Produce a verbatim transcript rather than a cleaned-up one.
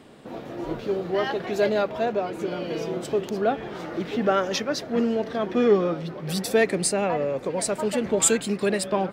Et puis on voit quelques années après bah, qu'on se retrouve là. Et puis bah, je sais pas si vous pouvez nous montrer un peu euh, vite, vite fait comme ça euh, comment ça fonctionne pour ceux qui ne connaissent pas encore.